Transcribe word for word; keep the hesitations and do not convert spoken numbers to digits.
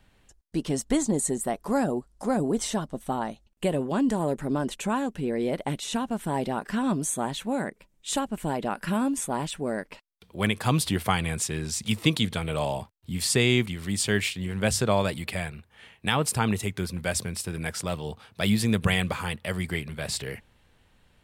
Because businesses that grow, grow with Shopify. Get a one dollar per month trial period at shopify.com slash work. Shopify.com slash work. When it comes to your finances, you think you've done it all. You've saved, you've researched, and you've invested all that you can. Now it's time to take those investments to the next level by using the brand behind every great investor.